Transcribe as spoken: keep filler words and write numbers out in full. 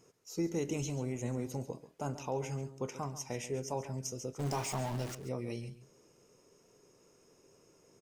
虽被定性为人为纵火，但逃生不畅才是造成此次重大伤亡的主要原因。